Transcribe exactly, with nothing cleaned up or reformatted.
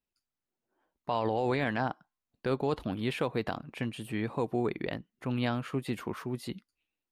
保罗·维尔纳，德国统一社会党政治局候补委员、中央书记处书记。